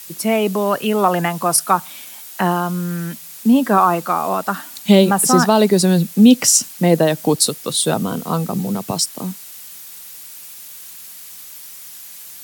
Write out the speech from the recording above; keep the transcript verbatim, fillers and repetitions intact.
table, illallinen, koska äm, mihinkään aikaa oota? Hei, saan... siis välikysymys, miksi meitä ei ole kutsuttu syömään ankanmunapastaa?